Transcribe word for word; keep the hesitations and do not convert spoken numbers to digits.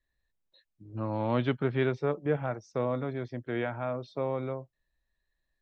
No, yo prefiero so- viajar solo, yo siempre he viajado solo.